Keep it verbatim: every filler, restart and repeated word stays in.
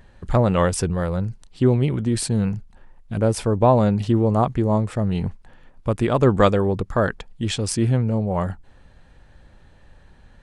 Pellinore, said Merlin, he will meet with you soon. And as for Balin, he will not be long from you. But the other brother will depart. Ye shall see him no more.